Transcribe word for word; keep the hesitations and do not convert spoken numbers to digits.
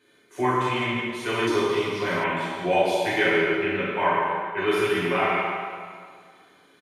Fourteen silly-looking clowns waltz together in the park, eliciting laughter.